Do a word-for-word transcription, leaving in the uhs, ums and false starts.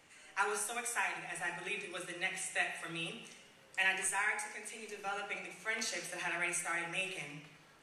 I was so excited as I believed it was the next step for me, and I desired to continue developing the friendships that I had already started making.